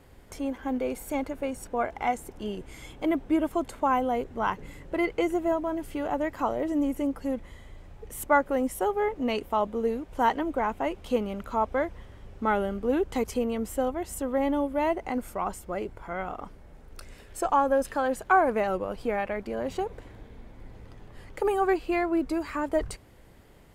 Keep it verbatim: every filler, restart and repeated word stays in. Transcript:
Hyundai Santa Fe Sport S E in a beautiful twilight black, but it is available in a few other colors, and these include sparkling silver, nightfall blue, platinum graphite, canyon copper, marlin blue, titanium silver, serrano red, and frost white pearl. So all those colors are available here at our dealership. Coming over here, we do have that